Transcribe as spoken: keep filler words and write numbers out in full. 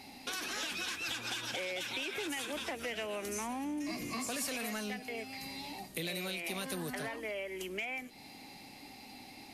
Eh, sí, sí me gusta, pero no... ¿Cuál es el animal, el animal que más te gusta? El alimento.